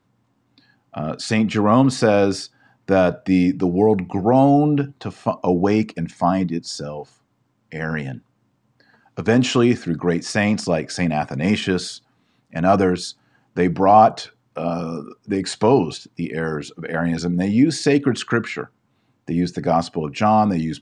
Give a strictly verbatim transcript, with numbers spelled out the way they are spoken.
Uh, Saint Jerome says that the, the world groaned to f awake and find itself Arian. Eventually, through great saints like Saint Athanasius and others, they brought, uh, they exposed the errors of Arianism. They used sacred scripture. They used the Gospel of John. They used